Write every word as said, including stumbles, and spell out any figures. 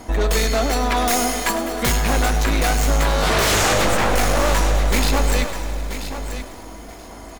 विठ्ठलाची आस